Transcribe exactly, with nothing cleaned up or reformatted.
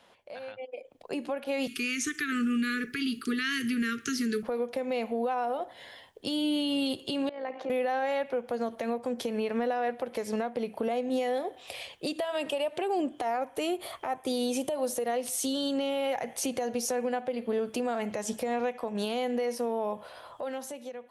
Eh, Ajá. y porque vi que sacaron una película de una adaptación de un juego que me he jugado y, y me la quiero ir a ver, pero pues no tengo con quién irme a ver porque es una película de miedo. Y también quería preguntarte a ti si te gusta ir al cine, si te has visto alguna película últimamente así que me recomiendes o, o no sé, quiero